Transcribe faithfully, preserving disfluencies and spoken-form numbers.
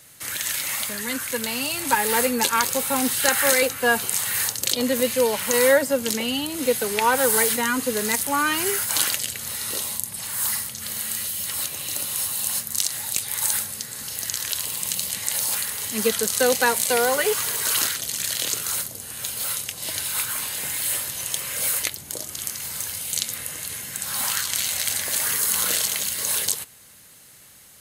You can rinse the mane by letting the aquacomb separate the individual hairs of the mane. Get the water right down to the neckline. And get the soap out thoroughly.